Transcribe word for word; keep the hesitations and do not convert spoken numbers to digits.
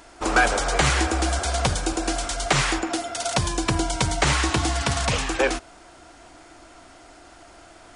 Humanity.